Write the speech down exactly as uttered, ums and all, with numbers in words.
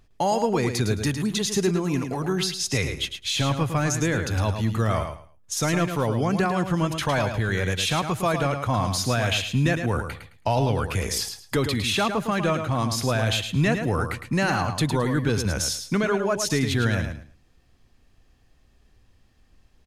all the way to the did we just hit a million orders stage. Shopify's there to help you grow. Sign up for a one dollar per month trial period at shopify.com slash network, all lowercase. Go to shopify.com slash network now to grow your business, no matter what stage you're in.